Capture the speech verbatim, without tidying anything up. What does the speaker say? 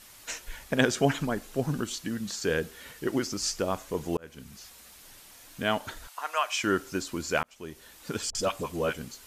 And as one of my former students said, it was the stuff of legends. Now, I'm not sure if this was actually the stuff of legends,